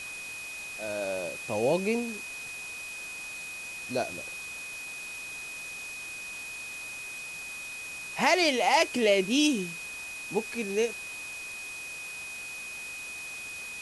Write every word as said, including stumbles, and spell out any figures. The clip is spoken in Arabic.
آه طواجن. لا لا. هل الأكلة دي ممكن ن...